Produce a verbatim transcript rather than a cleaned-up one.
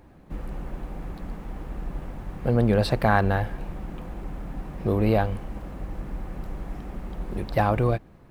มันมันอยู่ราชการนะรู้หรือยังหยุดยาวด้วย